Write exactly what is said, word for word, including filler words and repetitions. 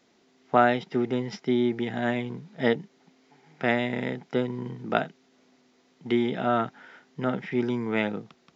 five students stay behind at Paddington but they are not feeling well